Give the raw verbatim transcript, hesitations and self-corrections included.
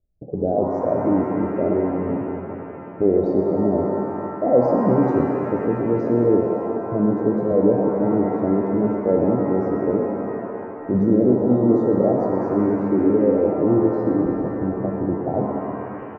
Faculdade, sabe? E falei, pô, eu sei como é. Ah, isso é útil. Depois que você realmente continuaria ficando somente na escolinha que você tem. O dinheiro que sobrasse, você investiria ou investiria na faculdade.